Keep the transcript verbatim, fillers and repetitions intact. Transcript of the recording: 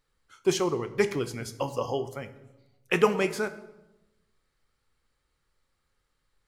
to show the ridiculousness of the whole thing. It don't make sense.